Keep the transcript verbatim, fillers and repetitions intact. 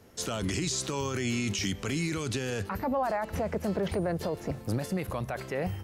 Tak k histórii či prírode. Aká bola reakcia, keď sem prišli Bencovci? Sme s nimi v kontakte.